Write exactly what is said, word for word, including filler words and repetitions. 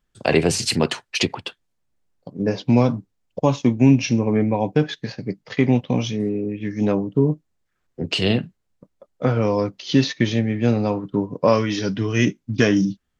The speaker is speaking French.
Allez, vas-y, dis-moi tout. Je t'écoute. Laisse-moi trois secondes, je me remémore un peu parce que ça fait très longtemps que j'ai j'ai vu Naruto. Ok. Alors, qui est-ce que j'aimais bien dans Naruto? Ah oui, j'adorais Guy.